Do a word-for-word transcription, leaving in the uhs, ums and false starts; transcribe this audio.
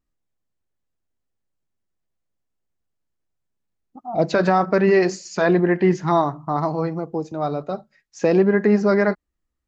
अच्छा, जहाँ पर ये सेलिब्रिटीज, हाँ हाँ हाँ, वही मैं पूछने वाला था। सेलिब्रिटीज वगैरह